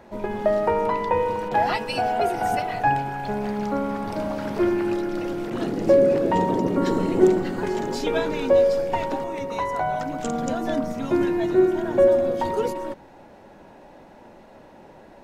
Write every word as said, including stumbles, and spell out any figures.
I think this is sad. 집안에 있는 침대 부부에 대해서 너무 여전 두려움을 가지고 살아서